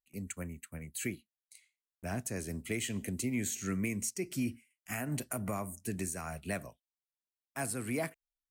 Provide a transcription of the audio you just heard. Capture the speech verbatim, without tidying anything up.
in twenty twenty-three. That as inflation continues to remain sticky and above the desired level. As a reaction